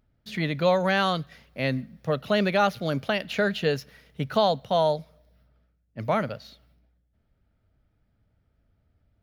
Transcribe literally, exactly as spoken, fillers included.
to go around and proclaim the gospel and plant churches, he called Paul and Barnabas.